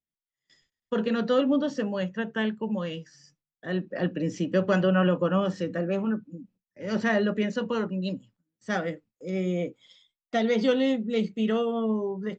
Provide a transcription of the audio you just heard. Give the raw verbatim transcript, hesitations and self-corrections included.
porque no todo el mundo se muestra tal como es al, al principio cuando uno lo conoce. Tal vez uno, o sea, lo pienso por mí, ¿sabes? Eh, tal vez yo le, le inspiro